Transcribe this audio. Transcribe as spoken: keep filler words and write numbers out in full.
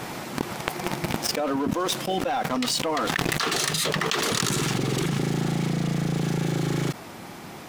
It's got a reverse pullback on the start.